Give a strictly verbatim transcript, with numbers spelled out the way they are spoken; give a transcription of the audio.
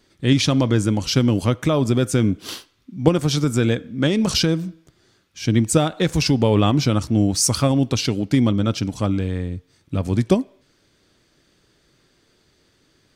אי שמה באיזה מחשב מרוחק. קלאוד זה בעצם, בוא נפשט את זה למעין מחשב, שנמצא איפשהו בעולם, שאנחנו שכרנו את השירותים על מנת שנוכל לעבוד איתו.